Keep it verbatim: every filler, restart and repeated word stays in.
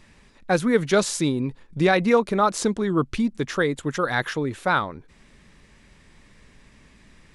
As we have just seen, the ideal cannot simply repeat the traits which are actually found.